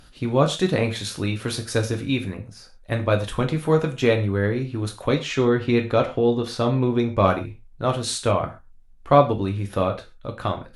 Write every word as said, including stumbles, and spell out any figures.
He watched it anxiously for successive evenings, and by the twenty-fourth of January he was quite sure he had got hold of some moving body, not a star. Probably, he thought, a comet.